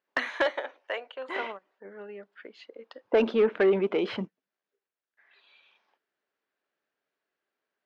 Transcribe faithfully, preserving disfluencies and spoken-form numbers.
Thank you so much. I really appreciate it. Thank you for the invitation.